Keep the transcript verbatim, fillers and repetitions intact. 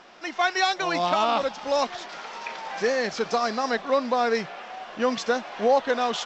He found the angle, oh, he can, ah. but it's blocked. Yeah, it's a dynamic run by the youngster. Walker now